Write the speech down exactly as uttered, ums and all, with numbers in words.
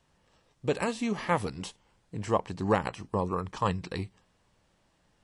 "But as you haven't," interrupted the Rat rather unkindly,